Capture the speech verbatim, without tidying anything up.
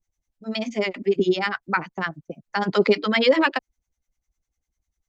me serviría bastante. Tanto que tú me ayudes a